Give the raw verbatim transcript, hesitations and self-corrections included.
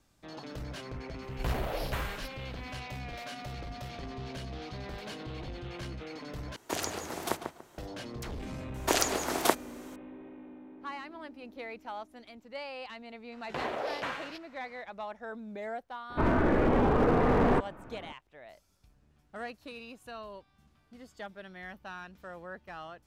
Hi, I'm Olympian Carrie Tellefson, and today I'm interviewing my best friend Katie McGregor about her marathon. Let's get after it. All right, Katie, so you just jump in a marathon for a workout.